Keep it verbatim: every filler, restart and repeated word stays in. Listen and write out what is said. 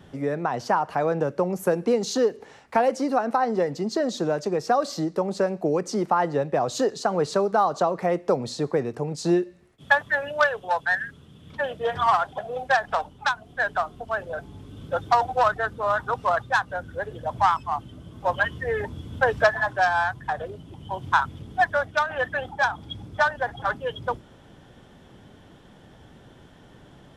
元买下台湾的东森电视。凯雷集团发言人已经证实了这个消息。东森国际发言人表示，尚未收到召开董事会的通知。但是因为我们这边哈、哦，曾经在董上次董事会有有通过，就是说如果价格合理的话哈、哦，我们是会跟那个凯雷一起出场。那时候交易的对象、交易的条件都。